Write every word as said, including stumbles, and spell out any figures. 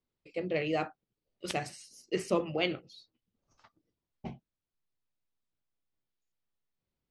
que en realidad, o sea, son buenos.